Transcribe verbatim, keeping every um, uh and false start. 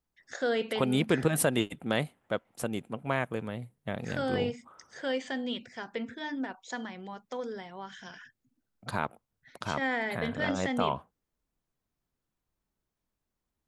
เคยเป็นคนนี้เป็นเพื่อนสนิทไหมแบบสนิทมากๆเลยไหมอยากเคยอยากรู้เคยสนิทค่ะเป็นเพื่อนแบบสมัยมต้นแล้วอะค่ะครับครับใช่อ่าเป็นเพื่แล้วไงต่ออนสนิท